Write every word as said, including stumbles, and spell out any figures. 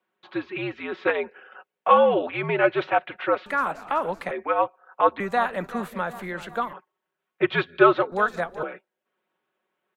as easy as saying, oh, you mean I just have to trust God? Oh, okay, well, I'll do that, and poof, my fears are gone. It just doesn't work that way.